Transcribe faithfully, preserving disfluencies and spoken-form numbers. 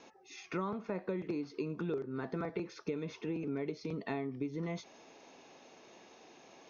Strong faculties include mathematics, chemistry, medicine, and business.